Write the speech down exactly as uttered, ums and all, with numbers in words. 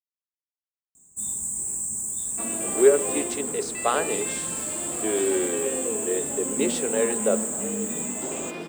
We are teaching Spanish to the, the missionaries that